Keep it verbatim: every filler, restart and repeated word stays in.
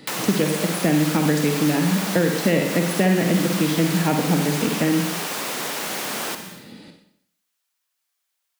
to just extend the conversation to, or to extend the invitation to have a conversation.